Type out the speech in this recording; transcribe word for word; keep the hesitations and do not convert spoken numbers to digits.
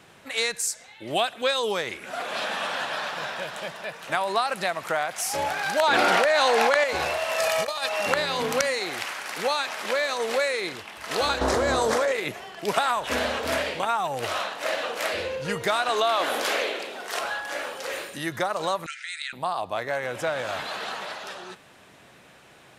It's what will we? Now, a lot of Democrats, what will we? What will we? What will we? What will we? Wow. Wow. You gotta love. You gotta love an obedient mob, I gotta tell you.